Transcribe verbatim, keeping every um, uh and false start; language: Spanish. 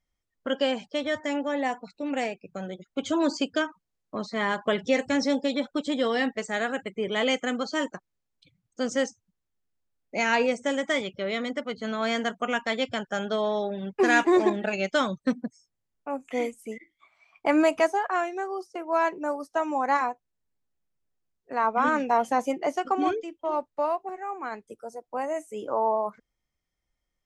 Porque es que yo tengo la costumbre de que cuando yo escucho música, o sea, cualquier canción que yo escuche, yo voy a empezar a repetir la letra en voz alta. Entonces, eh, ahí está el detalle, que obviamente pues yo no voy a andar por la calle cantando un trap o un reggaetón. Ok, sí. En mi caso, a mí me gusta igual, me gusta Morat, la Ay, banda, o sea, sien- eso es como ujú. tipo pop romántico, se puede decir, o